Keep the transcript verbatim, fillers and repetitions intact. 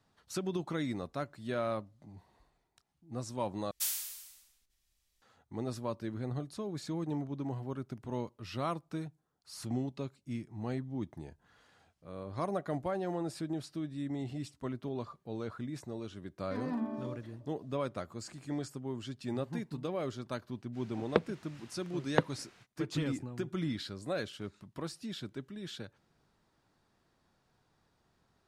Все буде Україна. Так я назвав на... Мене звати Євген Гольцов, і сьогодні ми будемо говорити про жарти, смуток і майбутнє. Гарна компанія у мене сьогодні в студії. Мій гість, політолог Олег Лісний. Олеже, вітаю. Добрий день. Ну, давай так, оскільки ми з тобою в житті на ти, то давай вже так тут і будемо на ти. Це буде якось теплі, тепліше, знаєш, простіше, тепліше.